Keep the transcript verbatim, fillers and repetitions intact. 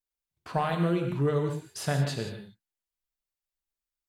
Primary Growth Center.